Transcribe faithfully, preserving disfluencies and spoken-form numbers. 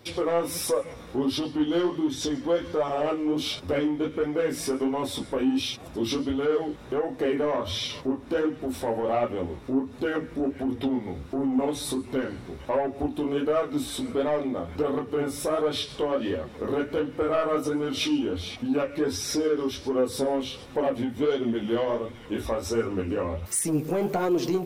Esperança, o jubileu dos cinquenta anos da independência do nosso país. O jubileu é o Kairos, o tempo favorável, o tempo oportuno, o nosso tempo. A oportunidade soberana de repensar a história, retemperar as energias e aquecer os corações para viver melhor e fazer melhor. cinquenta anos de